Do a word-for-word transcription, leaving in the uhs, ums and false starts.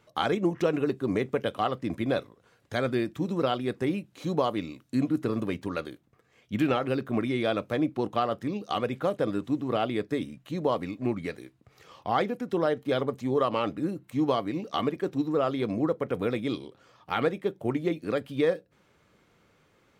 அரை நூற்றாண்டுகளுக்கு மேற்பட்ட காலத்தின் பின்னர் தனது தூதுவர் ஆலயத்தை கியூபாவில் இன்று திறந்து வைத்துள்ளது. இரு நாடுகளுக்கும் இடையேயான பனிப்போர் காலத்தில் அமெரிக்கா தனது தூதுவர் ஆலயத்தை கியூபாவில் மூடியது. ஆயிரத்தி தொள்ளாயிரத்தி அறுபத்தி ஓராம் ஆண்டு கியூபாவில் அமெரிக்க தூதுவர் ஆலயம் மூடப்பட்ட வேளையில் அமெரிக்க கொடியை இறக்கிய